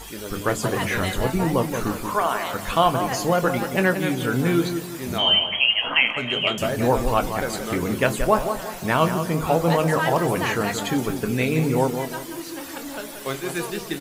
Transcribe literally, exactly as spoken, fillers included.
Progressive Insurance. Whether you love true crime or comedy, celebrity interviews, or news, your podcast queue. And guess what? Now you can call them on your auto insurance too with the name your...